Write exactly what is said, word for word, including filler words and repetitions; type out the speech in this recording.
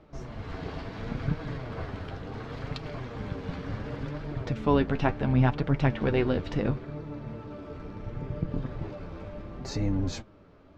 To fully protect them, we have to protect where they live too. It seems